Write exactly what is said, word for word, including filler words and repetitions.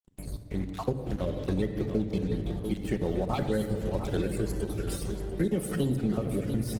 In coconut, the liquid coating featuring a wide range of water resistance. Bring a friend and love your insect.